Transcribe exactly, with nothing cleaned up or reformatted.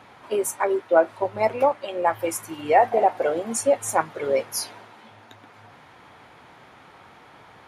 Es habitual comerlo en la festividad de la provincia San Prudencio.